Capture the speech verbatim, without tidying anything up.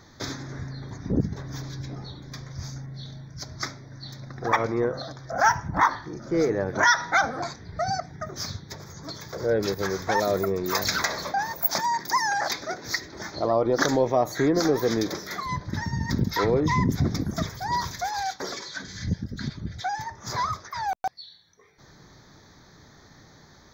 Rania chế là ai meus amigos, a Laurinha aí, ó. A Laurinha tomou vacina, meus amigos, hoje.